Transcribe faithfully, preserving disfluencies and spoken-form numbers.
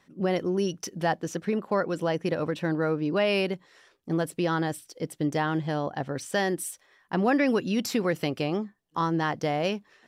when it leaked that the Supreme Court was likely to overturn Roe v. Wade. And let's be honest, it's been downhill ever since. I'm wondering what you two were thinking on that day.